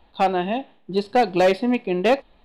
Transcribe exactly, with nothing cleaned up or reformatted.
खाना है जिसका ग्लाइसेमिक इंडेक्स